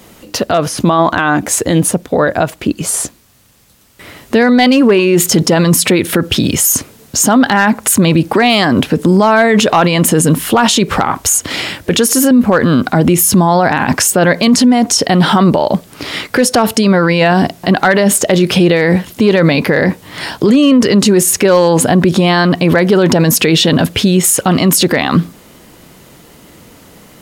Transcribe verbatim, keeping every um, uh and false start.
of small acts in support of peace. There are many ways to demonstrate for peace. Some acts may be grand, with large audiences and flashy props, but just as important are these smaller acts that are intimate and humble. Christophe Di Maria, an artist, educator, theater maker, leaned into his skills and began a regular demonstration of peace on Instagram.